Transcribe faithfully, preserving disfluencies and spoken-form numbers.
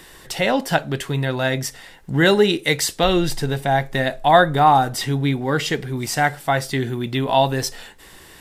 tail tucked between their legs, really exposed to the fact that our gods, who we worship, who we sacrifice to, who we do all this,